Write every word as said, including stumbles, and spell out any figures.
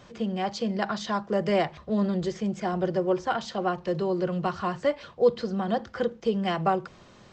teňe çenli aşakladı. onuncu sentýabrda bolsa Aşgabatda dollaryň bahasy otuz manat kırk teňe balk